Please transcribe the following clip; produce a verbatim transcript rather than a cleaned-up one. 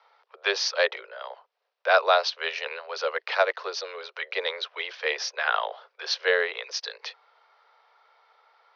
This I do know. That last vision was of a cataclysm whose beginnings we face now, this very instant.